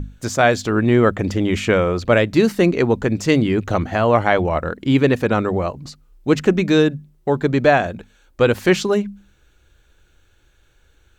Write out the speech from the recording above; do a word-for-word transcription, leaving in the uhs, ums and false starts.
decides to renew or continue shows, but I do think it will continue come hell or high water, even if it underwhelms, which could be good or could be bad. But officially,